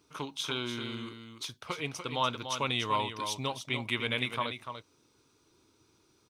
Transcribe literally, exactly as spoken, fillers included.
difficult to to put into the mind of a twenty-year-old that's not been given any kind of